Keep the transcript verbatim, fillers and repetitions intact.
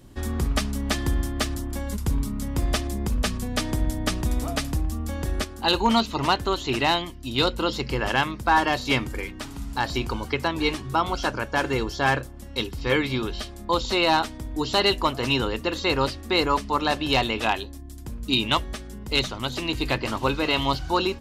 Algunos formatos se irán y otros se quedarán para siempre, así como que también vamos a tratar de usar el fair use, o sea, usar el contenido de terceros pero por la vía legal. Y no, eso no significa que nos volveremos políticos